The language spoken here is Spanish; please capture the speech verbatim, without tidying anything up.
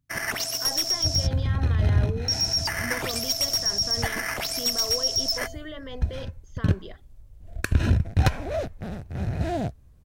Habita en Kenia, Malaui, Mozambique, Tanzania, Zimbabue y posiblemente Zambia.